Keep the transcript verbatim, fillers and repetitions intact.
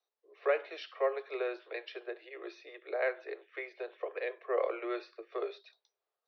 Frankish chroniclers mention that he received lands in Friesland from Emperor Louis the First.